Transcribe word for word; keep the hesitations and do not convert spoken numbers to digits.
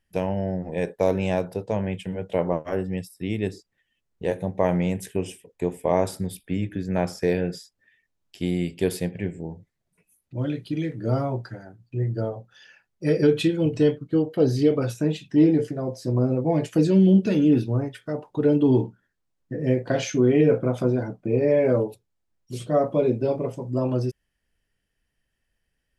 Então, está alinhado totalmente ao meu trabalho, às minhas trilhas e acampamentos que eu, que eu faço nos picos e nas serras que, que eu sempre vou. Olha que legal, cara, que legal. É, eu tive um tempo que eu fazia bastante trilha no final de semana. Bom, a gente fazia um montanhismo, né? A gente ficava procurando é, cachoeira para fazer rapel, buscava paredão para dar umas